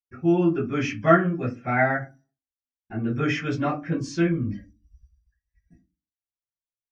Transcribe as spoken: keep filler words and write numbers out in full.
behold, the bush burned with fire, and the bush was not consumed.